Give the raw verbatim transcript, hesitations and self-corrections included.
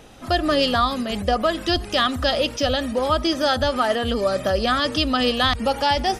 पर महिलाओं में डबल टूथ कैंप का एक चलन बहुत ही ज्यादा वायरल हुआ था। यहाँ की महिलाएं बाकायदा